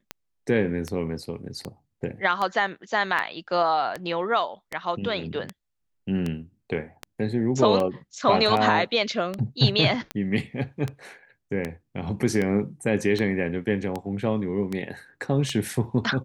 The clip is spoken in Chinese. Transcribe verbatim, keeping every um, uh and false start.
对，没错，没错，没错，对，然后再再买一个牛肉，然后炖一炖，嗯嗯，对。但是如从果从牛排把它 变成意面。一面，对，然后不行，再节省一点，就变成红烧牛肉面，康师傅。